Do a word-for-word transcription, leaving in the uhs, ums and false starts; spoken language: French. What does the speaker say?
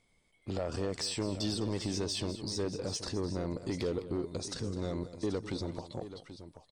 La réaction d'isomérisation Z astéoname égale E astéoname est la plus importante.